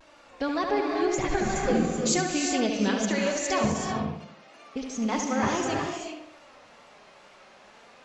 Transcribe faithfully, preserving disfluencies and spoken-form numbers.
The leopard moves effortlessly, showcasing its mastery of stealth. It's mesmerizing.